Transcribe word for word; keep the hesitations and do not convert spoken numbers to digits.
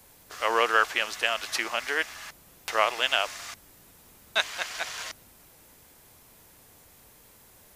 Our rotor R P M's down to two hundred. Throttling up.